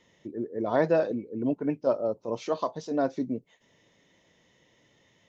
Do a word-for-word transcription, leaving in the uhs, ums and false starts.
ال- العاده اللي ممكن انت آه، ترشحها بحيث انها تفيدني؟